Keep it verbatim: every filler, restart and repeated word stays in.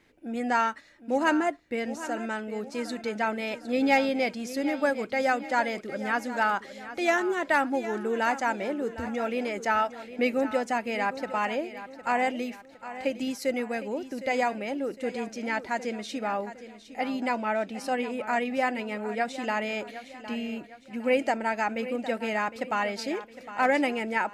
မင်းသားမိုဟာမက်ဘင်ဆလမန်ကိုကျေးဇူးတင်ကြောင်းနဲ့ငြိမ်းချမ်းရေးနဲ့ဒီဆွေးနွေးပွဲကိုတက်ရောက်ကြတဲ့သူအများစုကတရားမျှတမှုကိုလိုလားကြမယ်လို့သူမျှော်လင့်တဲ့အကြောင်းမိန့်ခွန်းပြောကြားခဲ့တာဖြစ်ပါတယ်။ Arab Leaf ထိပ်သီးဆွေးနွေးပွဲကိုသူတက်ရောက်မယ်လို့ကြိုတင်ကြေညာထားခြင်းမရှိပါဘူး။အဲဒီနောက်မှာတော့ဒီ Saudi Arabia နိုင်ငံကိုရောက်ရှိလာတဲ့ဒီယူကရိန်းသမ္မတကမိန့်ခွန်းပြောခဲ့တာဖြစ်ပါတယ်ရှင်။ Arab နိုင်ငံများ